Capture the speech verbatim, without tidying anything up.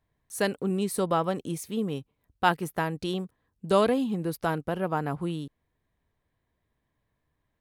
سنہ انیس سو باون عیسوی میں پاکستان ٹیم دورہ ہندوستان پر روانہ ہوئی ۔